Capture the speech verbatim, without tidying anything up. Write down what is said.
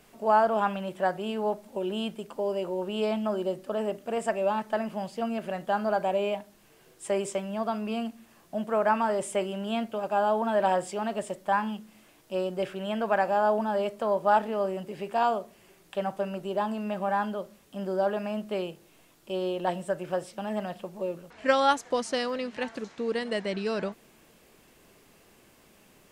cuadros administrativos, políticos, de gobierno, directores de empresas que van a estar en función y enfrentando la tarea. Se diseñó también un programa de seguimiento a cada una de las acciones que se están eh, definiendo para cada uno de estos barrios identificados, que nos permitirán ir mejorando indudablemente eh, las insatisfacciones de nuestro pueblo. Rodas posee una infraestructura en deterioro